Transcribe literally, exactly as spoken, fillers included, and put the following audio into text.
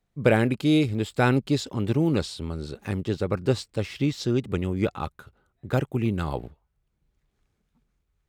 برانڈ کہِ ہندوستان کِس اندرونَس منٛز امچہِ زبردست تشریح سۭتۍ بنٛیوو یہِ اکھ گھر کُلی ناو۔